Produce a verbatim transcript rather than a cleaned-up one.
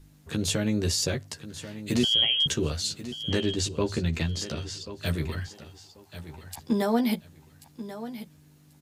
Concerning this sect, it is said to us that it is spoken against us everywhere. No one had, no one had